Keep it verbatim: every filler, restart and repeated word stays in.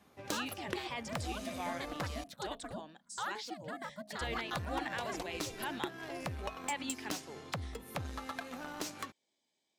You can head to novara media dot com slash support and donate one hour's wage per month, whatever you can afford.